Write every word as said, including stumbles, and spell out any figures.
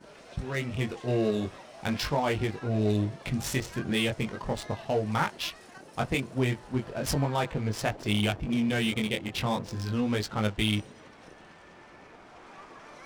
bring his all and try his all consistently, I think, across the whole match. I think with, with uh, someone like a Musetti, I think you know you're going to get your chances and almost kind of be